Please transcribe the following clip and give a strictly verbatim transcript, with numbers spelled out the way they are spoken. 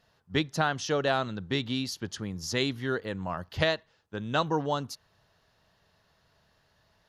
Big-time showdown in the Big East between Xavier and Marquette. The number one team